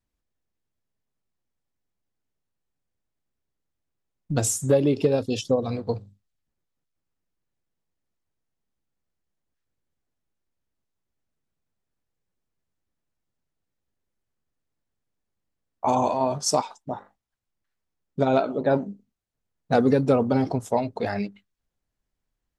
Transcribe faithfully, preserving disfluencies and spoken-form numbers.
بس ده ليه كده في الشغل عندكم؟ اه اه، صح صح. لا لا بجد. لا بجد، ربنا يكون في عونكم يعني.